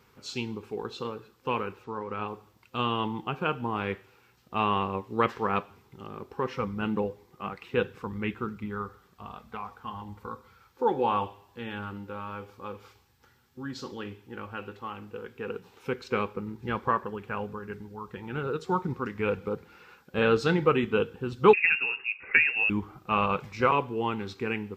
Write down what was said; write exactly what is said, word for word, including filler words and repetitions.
seen before, so I thought I'd throw it out. Um, I've had my uh, RepRap uh, Prussia Mendel uh, kit from Maker Gear dot com uh, for for a while, and uh, I've, I've recently, you know, had the time to get it fixed up and, you know, properly calibrated and working, and it's working pretty good. But as anybody that has built, uh, job one is getting the